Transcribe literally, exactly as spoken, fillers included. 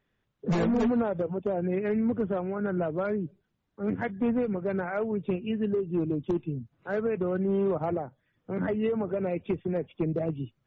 Mu muna da mutane in muka samu wannan labari in haddi zai magana ai wucin easily geolocating ai bai da wani wahala in hayye magana yake suna cikin daji